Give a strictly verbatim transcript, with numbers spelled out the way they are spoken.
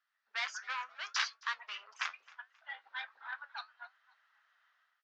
West Bromwich and Wales.